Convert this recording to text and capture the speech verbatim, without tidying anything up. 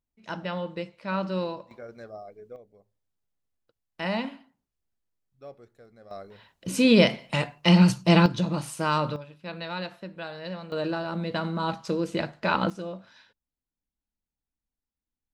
Abbiamo Di beccato... carnevale, dopo. Eh? Dopo il carnevale. Sì, eh, eh, era, era già passato. Cioè, il carnevale a febbraio, noi siamo andati là a metà marzo così a caso.